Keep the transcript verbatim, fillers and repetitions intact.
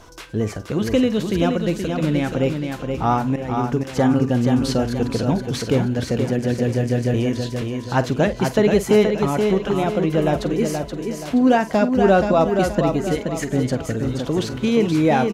ले सकते हैं। उसके लिए दोस्तों यहाँ पर देख सकते हैं मैंने यहाँ पर एक मेरा यूट्यूब चैनल का नाम सर्च करके रखा हूँ, उसके अंदर से रिजल्ट आ चुका है। इस तरीके से टोटल यहाँ पर रिजल्ट आ चुका है। पूरा का पूरा को आप किस तरीके से स्क्रीनशॉट करेंगे दोस्तों, उसके लिए आप